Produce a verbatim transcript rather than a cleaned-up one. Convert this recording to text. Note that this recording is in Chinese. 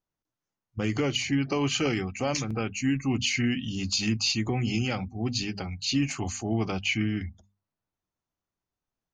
每个区都设有专门的居住区以及提供营养补给等基础服务的区域。